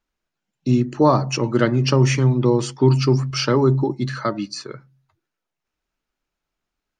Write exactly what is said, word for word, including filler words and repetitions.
"I płacz ograniczał się do skurczów przełyku i tchawicy."